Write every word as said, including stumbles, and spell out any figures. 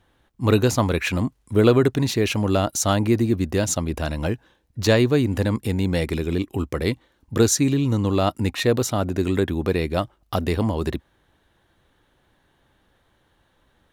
മൃഗസംരക്ഷണം, വിളവെടുപ്പിന് ശേഷമുള്ള സാങ്കേതികവിദ്യാ സംവിധാനങ്ങൾ, ജൈവ ഇന്ധനം എന്നീ മേഖലകളിൽ ഉൾപ്പെടെ ബ്രസീലിൽ നിന്നുള്ള നിക്ഷേപസാധ്യതകളുടെ രൂപരേഖ അദ്ദേഹം അവതരിപ്പിച്ചു.